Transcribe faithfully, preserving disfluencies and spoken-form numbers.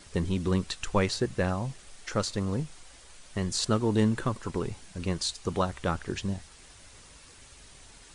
Then he blinked twice at Dal, trustingly, and snuggled in comfortably against the Black Doctor's neck.